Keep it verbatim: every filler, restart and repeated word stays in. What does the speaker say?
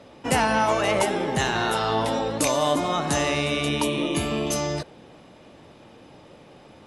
Đào em nào có hay.